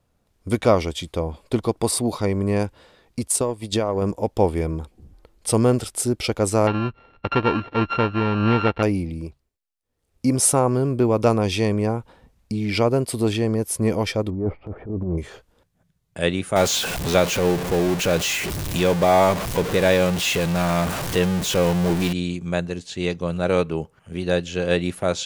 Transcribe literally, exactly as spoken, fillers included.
Wykażę ci to, tylko posłuchaj mnie i co widziałem opowiem, co mędrcy przekazali, a czego ich ojcowie nie zataili. Im samym była dana ziemia i żaden cudzoziemiec nie osiadł jeszcze wśród nich. Elifaz zaczął pouczać Joba, opierając się na tym, co mówili mędrcy jego narodu. Widać, że Elifaz